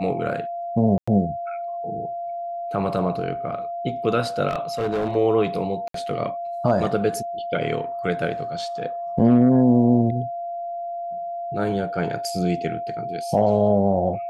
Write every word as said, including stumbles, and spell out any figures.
思うぐらい、うんうん、たまたまというか、いっこ出したらそれでおもろいと思った人がまた別の機会をくれたりとかして、はい、うーんなんやかんや続いてるって感じです。あ